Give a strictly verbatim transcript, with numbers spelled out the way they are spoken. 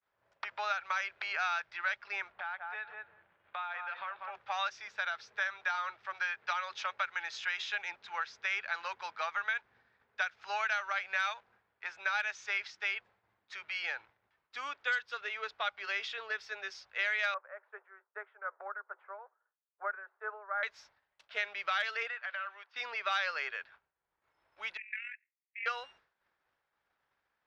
people that might be uh, directly impacted by the harmful policies that have stemmed down from the Donald Trump administration into our state and local government, that Florida right now is not a safe state to be in. Two-thirds of the U S population lives in this area of extra jurisdiction of Border Patrol, where their civil rights can be violated and are routinely violated. We do not feel